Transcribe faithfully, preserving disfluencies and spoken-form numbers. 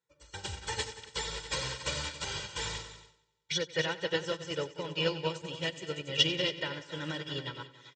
Žrtve rata, bez obzira u kom dijelu Bosne i Hercegovine žive, danas su na marginama.